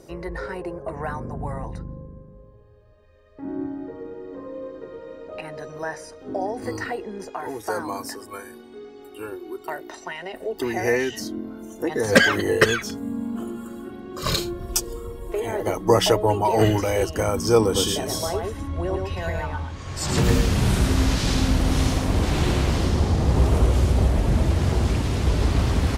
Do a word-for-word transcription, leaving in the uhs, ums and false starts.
and hiding around the world. And unless all the Titans are what was found, that monster's name? With our planet will three perish. Heads. I think I had three heads. Yeah, I gotta brush up on my old ass Godzilla shit. Life will carry on.